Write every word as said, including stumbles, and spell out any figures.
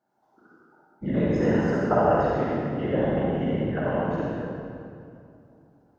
Il exerce par la suite divers métiers dans la musique.